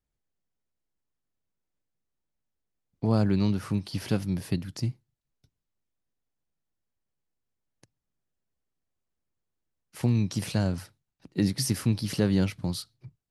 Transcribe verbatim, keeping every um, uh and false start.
Ouah, le nom de Funky Flav me fait douter. Funky Flav. Et du coup, c'est Funky Flavien, je pense.